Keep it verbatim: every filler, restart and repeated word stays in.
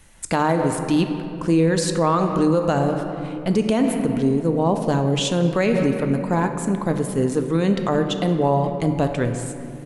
Sky was deep, clear, strong blue above, and against the blue the wallflowers shone bravely from the cracks and crevices of ruined arch and wall and buttress.